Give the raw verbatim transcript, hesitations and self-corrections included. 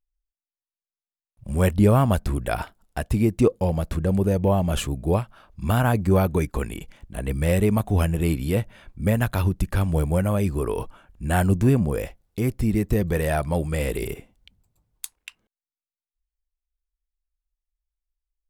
Mwendia wa matunda atigĩtio o matunda mũthemba wa macungwa ma rangi wa ngoikoni na nĩ merĩ makuhanĩrĩirie mena kahuti kamwe mwena wa igũrũ na nuthu ĩmwe ĩtirĩte mbere ya mau merĩ.